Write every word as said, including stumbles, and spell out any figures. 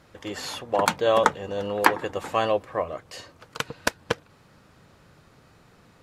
Get these swapped out, and then we'll look at the final product.